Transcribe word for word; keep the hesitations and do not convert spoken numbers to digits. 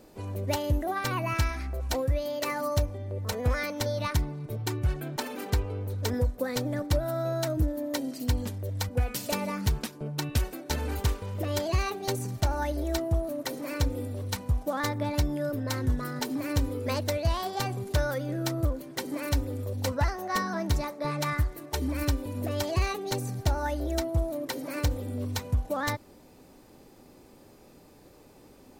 bendwala obeerawo onwanira omukwano gw'omungi gwa ddala. My love is for you, mami. Kwagala nnyo mama, mami. My prayer is for you, mami. Kubanga onjagala, mami. My love is for you, mami. Kwa